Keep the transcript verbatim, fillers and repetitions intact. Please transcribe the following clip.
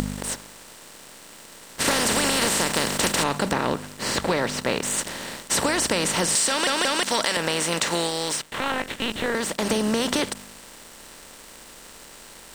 Friends, we need a second to talk about Squarespace. Squarespace has so many wonderful and amazing tools, product features, and they make it